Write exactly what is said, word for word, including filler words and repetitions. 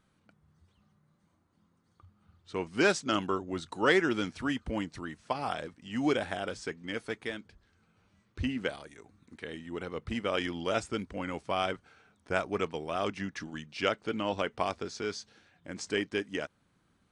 So if this number was greater than three point three five, you would have had a significant p-value. Okay, you would have a p-value less than zero point zero five. That would have allowed you to reject the null hypothesis and state that, yes,